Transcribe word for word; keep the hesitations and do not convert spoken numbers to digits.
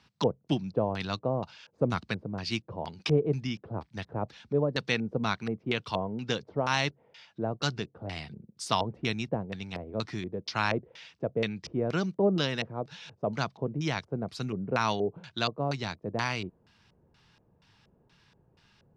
กดปุ่มจอยแล้วก็สมัครเป็นสมาชิกของ เค เอ็น ดี Club นะครับไม่ว่าจะเป็นสมัครในเทียร์ของ The Tribe แล้วก็ The Clan สองเทียร์นี้ต่างกันยังไงก็คือ The Tribe จะเป็นเทียร์เริ่มต้นเลยนะครับสำหรับคนที่อยากสนับสนุนเราแล้วก็อยากจะได้